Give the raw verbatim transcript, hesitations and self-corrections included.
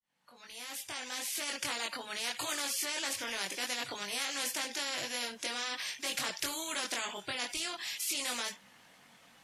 Comunidad, estar más cerca de la comunidad, conocer las problemáticas de la comunidad, no es tanto de, de un tema de captura o trabajo operativo, sino más